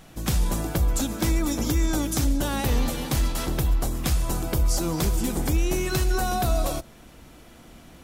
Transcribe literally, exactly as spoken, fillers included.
to be with you tonight. So if you're feeling low,